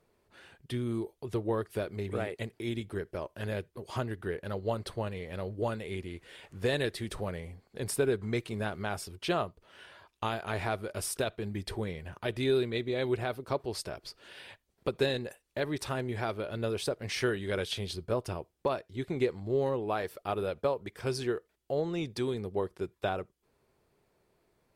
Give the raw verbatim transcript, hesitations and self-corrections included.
do the work that maybe right. an eighty grit belt and a one hundred grit and a one twenty and a one eighty, then a two twenty. Instead of making that massive jump, I, I have a step in between. Ideally, maybe I would have a couple steps. But then every time you have another step, and sure, you got to change the belt out, but you can get more life out of that belt because you're only doing the work that that